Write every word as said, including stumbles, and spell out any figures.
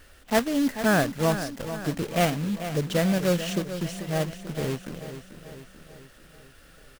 Having heard Rostov to the end, the general shook his head gravely.